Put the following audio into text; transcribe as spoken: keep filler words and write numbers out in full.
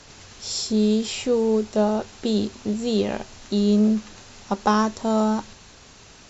He should be there in about